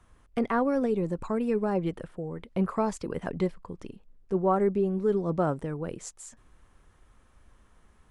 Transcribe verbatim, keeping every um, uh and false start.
An hour later the party arrived at the ford and crossed it without difficulty, the water being little above their waists.